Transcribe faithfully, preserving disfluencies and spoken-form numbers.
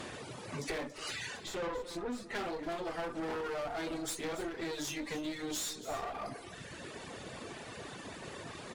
Okay, so so this is kind of one of the hardware uh, items. The other is you can use uh,